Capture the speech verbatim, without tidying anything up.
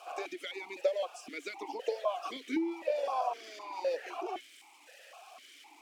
دفاعية من دالوت، ما زالت الخطورة خطيرة.